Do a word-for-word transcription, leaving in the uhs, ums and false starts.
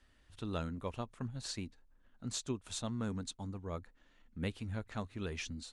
Alone got up from her seat and stood for some moments on the rug, making her calculations.